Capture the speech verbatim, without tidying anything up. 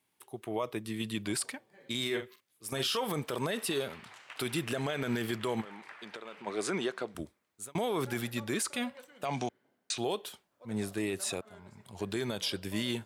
купувати ді ві ді-диски. І знайшов в інтернеті тоді для мене невідомий інтернет-магазин Якабу. Замовив ді ві ді-диски, там був слот, мені здається, там година чи дві